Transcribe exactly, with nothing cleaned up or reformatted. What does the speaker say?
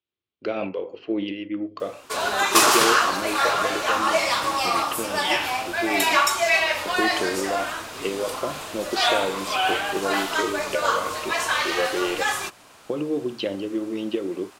gamba okufuuyira ebiwuka okwetooloola ewaka n'okusaawa ensiko ebayetoolodde abantu we babeera. Waliwo obujjanjabi obw'enjawulo